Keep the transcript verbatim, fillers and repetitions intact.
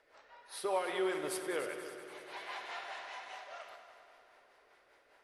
So are you in the spirit.